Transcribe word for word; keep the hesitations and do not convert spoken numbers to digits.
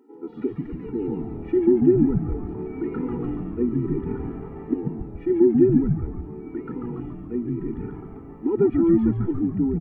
She moved in with them because they needed her. She moved in with them because they needed her. Mother Teresa couldn't do it.